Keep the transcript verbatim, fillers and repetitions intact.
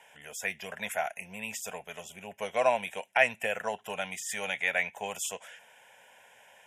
Sei giorni fa il ministro per lo sviluppo economico ha interrotto una missione che era in corso